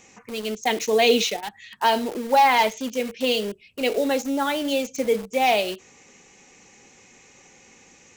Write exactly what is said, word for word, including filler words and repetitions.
happening in Central Asia, um, where Xi Jinping, you know, almost nine years to the day,